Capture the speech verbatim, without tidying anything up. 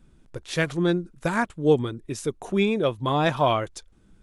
But, gentlemen, that woman is the queen of my heart.